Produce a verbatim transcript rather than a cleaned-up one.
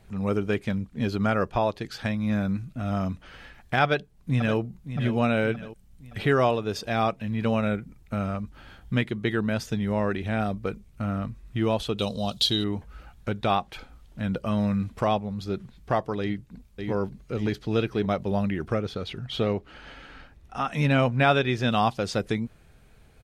and whether they can, as a matter of politics, hang in. Um, Abbott, you know, you, you want to you know, hear all of this out, and you don't want to um, make a bigger mess than you already have, but um, you also don't want to adopt and own problems that properly or at least politically might belong to your predecessor. So, uh, you know, now that he's in office, I think